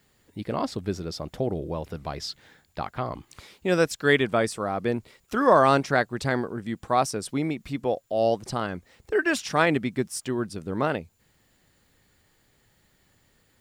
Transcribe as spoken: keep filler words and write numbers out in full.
You can also visit us on total wealth advice dot com. You know, that's great advice, Rob. And through our on-track retirement review process, we meet people all the time. They're just trying to be good stewards of their money.